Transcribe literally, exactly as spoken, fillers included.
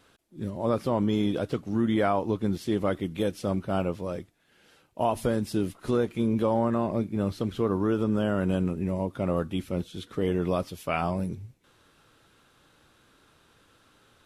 you know, all that's on me. I took Rudy out looking to see if I could get some kind of like offensive clicking going on, you know, some sort of rhythm there, and then, you know, all kind of our defense just created lots of fouling.